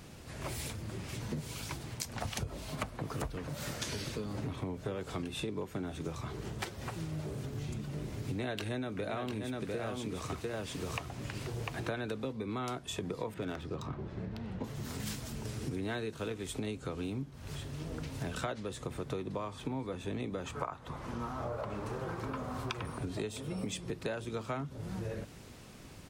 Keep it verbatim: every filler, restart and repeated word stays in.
בוקר טוב. אנחנו בפרק חמישי באופן ההשגחה. הנה עד הנה בארנו משפטי ההשגחה. עתה נדבר במה שבאופן ההשגחה. בעניין הזה התחלק לשני עיקרים, האחד בהשקפתו יתברך שמו והשני בהשפעתו. אז יש משפטי ההשגחה